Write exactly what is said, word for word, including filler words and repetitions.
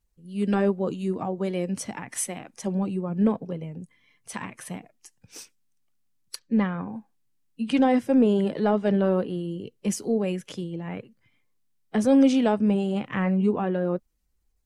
you know what you are willing to accept and what you are not willing to accept. Now, you know, for me, love and loyalty is always key. Like, as long as you love me and you are loyal,